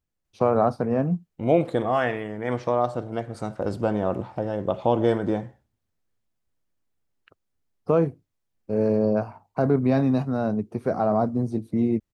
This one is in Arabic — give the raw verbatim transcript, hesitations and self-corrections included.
شهر العسل يعني. ممكن اه يعني نعمل شهر عسل هناك مثلا في اسبانيا ولا حاجه، يبقى الحوار جامد يعني. طيب، آه، حابب يعني ان احنا نتفق على ميعاد ننزل فيه